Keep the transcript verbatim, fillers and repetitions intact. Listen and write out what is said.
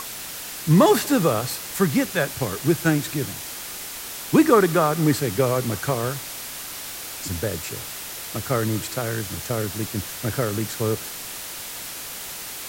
Most of us forget that part with Thanksgiving. We go to God and we say, God, my car is in bad shape. My car needs tires, my tire's leaking, my car leaks oil.